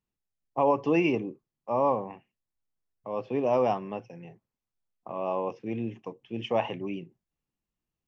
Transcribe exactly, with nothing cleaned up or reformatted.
هو طويل. اه، هو طويل قوي عامة يعني. هو هو طويل، طب طويل شوية حلوين.